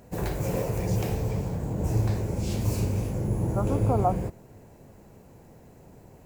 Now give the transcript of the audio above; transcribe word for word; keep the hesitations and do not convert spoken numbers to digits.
Entonces con las